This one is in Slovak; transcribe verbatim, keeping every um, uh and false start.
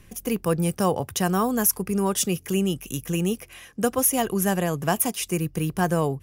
tri podnetov občanov na skupinu očných kliník i kliník doposiaľ uzavrel dvadsaťštyri prípadov.